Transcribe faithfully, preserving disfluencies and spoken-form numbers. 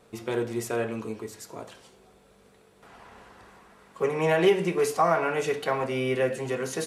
Spero di restare a lungo in questa squadra. Con i miei allievi di quest'anno noi cerchiamo di raggiungere lo stesso